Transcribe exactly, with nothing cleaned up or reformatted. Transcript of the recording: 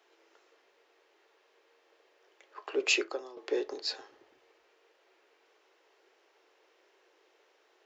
включи канал пятница